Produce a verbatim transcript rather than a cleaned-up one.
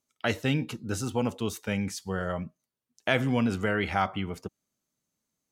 I think this is one of those things where um, everyone is very happy with the